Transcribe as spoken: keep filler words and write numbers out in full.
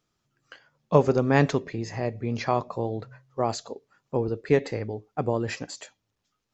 Over the mantelpiece had been charcoaled "Rascal", over the pier table "Abolitionist".